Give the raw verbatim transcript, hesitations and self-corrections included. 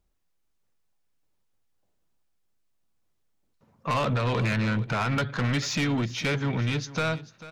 اه ده هو يعني انت عندك ميسي وتشافي وانيستا